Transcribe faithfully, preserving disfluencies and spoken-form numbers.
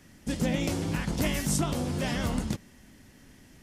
The day I can't slow down.